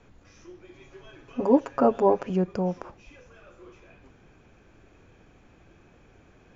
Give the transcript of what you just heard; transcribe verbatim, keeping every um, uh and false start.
губка боб ютуб